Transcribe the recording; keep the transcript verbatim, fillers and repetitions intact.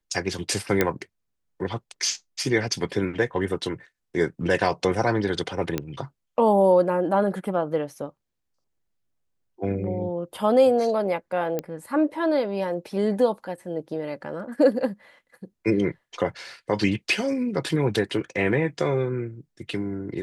자기 정체성이 막 확실히 하지 못했는데 거기서 좀 이게 내가 어떤 사람인지를 좀 받아들인 건가? 어, 난, 나는 그렇게 받아들였어. 오, 뭐, 전에 있는 건 약간 그 삼 편을 위한 빌드업 같은 느낌이랄까나? 응, 응. 그러니까 나도 이 편 같은 경우는 되게 좀 애매했던 느낌이